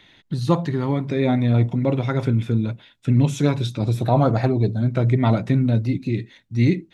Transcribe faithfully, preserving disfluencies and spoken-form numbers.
بالظبط كده. هو انت يعني هيكون برضو حاجه في ال- في ال- في النص كده، هتست- هتستطعمها، يبقى حلو جدا. انت هتجيب معلقتين دقيق، دقيق